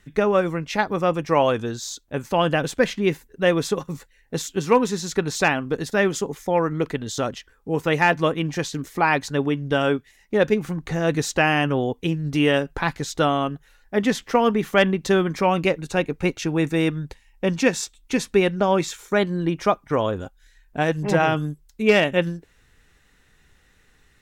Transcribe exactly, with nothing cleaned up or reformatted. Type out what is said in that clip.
go over and chat with other drivers and find out, especially if they were sort of, as, as wrong as this is going to sound, but if they were sort of foreign looking as such, or if they had like interesting flags in their window, you know, people from Kyrgyzstan or India, Pakistan, and just try and be friendly to him and try and get him to take a picture with him and just, just be a nice, friendly truck driver. And, mm-hmm. um, yeah, and